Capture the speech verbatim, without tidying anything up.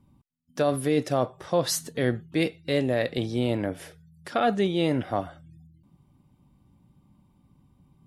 Dá bhéadtá post ar bith eile a dhéanamh, cad a dhéanfá?